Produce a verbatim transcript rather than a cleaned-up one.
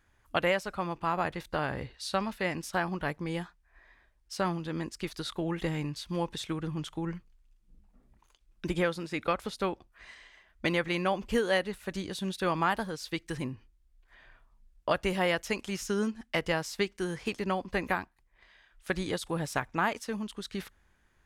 Og da jeg så kommer på arbejde efter øh, sommerferien, så er hun der ikke mere. Så har hun simpelthen skiftet skole, det har hendes mor besluttet, hun skulle. Det kan jeg jo sådan set godt forstå. Men jeg blev enormt ked af det, fordi jeg synes, det var mig, der havde svigtet hende. Og det har jeg tænkt lige siden, at jeg svigtede helt enormt dengang. Fordi jeg skulle have sagt nej til, at hun skulle skifte.